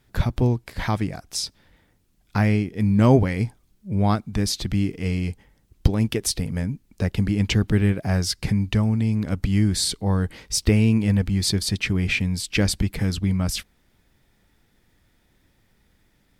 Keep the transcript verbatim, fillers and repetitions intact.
Couple caveats. I in no way want this to be a blanket statement that can be interpreted as condoning abuse or staying in abusive situations just because we must